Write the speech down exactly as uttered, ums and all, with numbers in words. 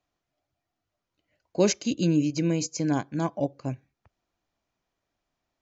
кошки и невидимая стена на окко